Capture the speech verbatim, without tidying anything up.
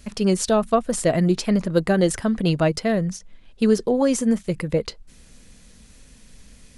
Acting as staff officer and lieutenant of a gunner's company by turns, he was always in the thick of it.